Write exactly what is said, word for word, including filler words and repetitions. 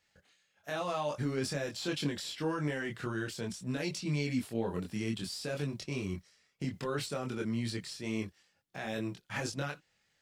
L L, who has had such an extraordinary career since nineteen eighty-four, when at the age of seventeen, he burst onto the music scene and has not